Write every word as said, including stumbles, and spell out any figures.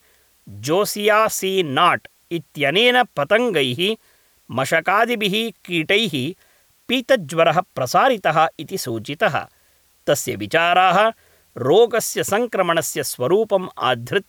जोसिया C not इत्यनेन पतङ्गैः, मशकादिभिः कीटैः पीतज्वरः प्रसारितः इति सूचितः, तस्य विचाराः रोगस्य सङ्क्रमणस्य स्वरूपम् आधृत्य